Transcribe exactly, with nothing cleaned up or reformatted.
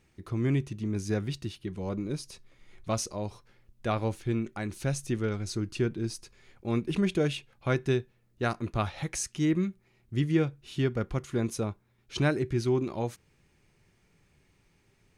Eine Community, die mir sehr wichtig geworden ist, was auch daraufhin ein Festival resultiert ist. Und ich möchte euch heute ja ein paar Hacks geben, wie wir hier bei Podfluencer schnell Episoden auf